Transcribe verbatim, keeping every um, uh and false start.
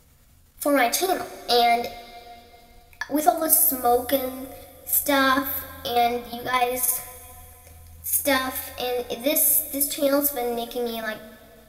for my channel. And with all the smoke and stuff and you guys stuff, and this this channel's been making me like